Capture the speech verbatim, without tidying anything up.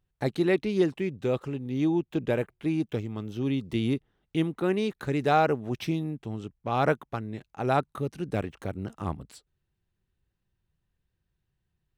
اَکہِ لٹہِ ییٚلہِ تُہۍ دٲخلہٕ نِیو تہٕ ڈایریٚکٹرٛی تۄہہِ منظوٗری دِیہِ، اِمکٲنی خٔریٖدار وٕچھن تُہٕنٛز پارک پنٛنہِ علاقہٕ خٲطرٕ درٕج کرنہٕ آمٕژ۔